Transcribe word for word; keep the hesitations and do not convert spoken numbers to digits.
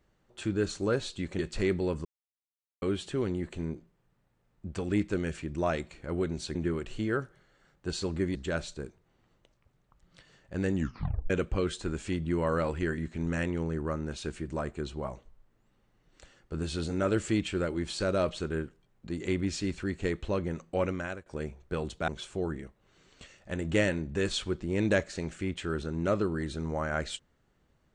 to this list. You can get a table of those two, and you can delete them if you'd like. I wouldn't say do it here. This will give you suggest it. And then you add a post to the feed U R L here. You can manually run this if you'd like as well. But this is another feature that we've set up so that it, the A B C three K plugin automatically builds backlinks for you. And again, this with the indexing feature is another reason why I